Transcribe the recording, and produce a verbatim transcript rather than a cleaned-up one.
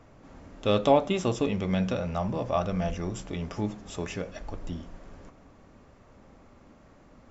the authorities also implemented A number of other measures to improve social equity